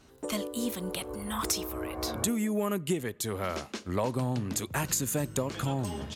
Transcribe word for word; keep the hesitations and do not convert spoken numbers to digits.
They'll even get naughty for it. Do you want to give it to her? Log on to Axe Effect dot com.